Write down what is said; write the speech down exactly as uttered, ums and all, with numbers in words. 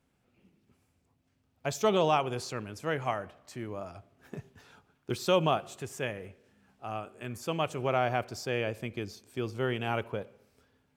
I struggled a lot with this sermon. It's very hard to, uh, there's so much to say, uh, and so much of what I have to say I think is feels very inadequate.